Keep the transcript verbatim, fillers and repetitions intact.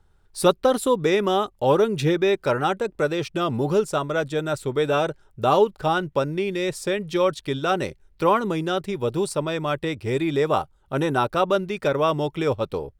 સત્તરસો બેમાં, ઔરંગઝેબે કર્ણાટક પ્રદેશના મુઘલ સામ્રાજ્યના સુબેદાર દાઉદ ખાન પન્નીને સેન્ટ જ્યોર્જ કિલ્લાને ત્રણ મહિનાથી વધુ સમય માટે ઘેરી લેવા અને નાકાબંધી કરવા મોકલ્યો હતો.